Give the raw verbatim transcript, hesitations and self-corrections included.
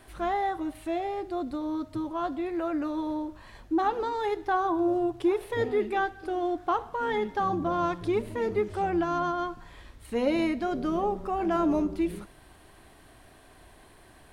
Frère, fais dodo, t'auras du lolo. Maman est en haut qui fait du gâteau. Papa est en bas qui fait du cola. Fais dodo, cola, mon petit frère.